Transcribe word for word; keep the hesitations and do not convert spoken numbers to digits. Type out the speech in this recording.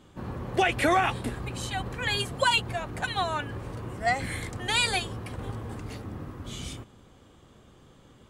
Wake her up! Michelle, please, wake up, come on! There? Nearly.